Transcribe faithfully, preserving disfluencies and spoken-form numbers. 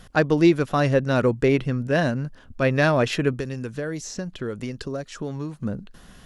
I believe if I had not obeyed him then, by now I should have been in the very center of the intellectual movement.